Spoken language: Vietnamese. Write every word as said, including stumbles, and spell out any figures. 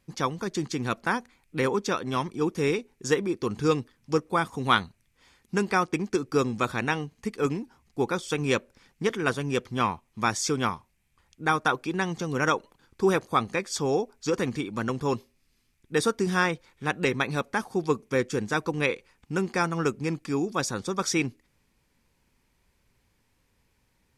chóng các chương trình hợp tác để hỗ trợ nhóm yếu thế, dễ bị tổn thương vượt qua khủng hoảng, nâng cao tính tự cường và khả năng thích ứng của các doanh nghiệp, nhất là doanh nghiệp nhỏ và siêu nhỏ, đào tạo kỹ năng cho người lao động, thu hẹp khoảng cách số giữa thành thị và nông thôn. Đề xuất thứ hai là đẩy mạnh hợp tác khu vực về chuyển giao công nghệ, nâng cao năng lực nghiên cứu và sản xuất vaccine.